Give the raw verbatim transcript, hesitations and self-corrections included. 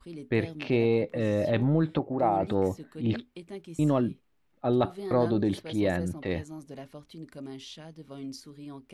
pris les termes de la perché eh, è proposition, molto dont curato l'X connu il- est fino al- incaissé. Trouver un all'approdo homme del qui soit face à son cliente. présence de la fortune comme un chat devant une souris en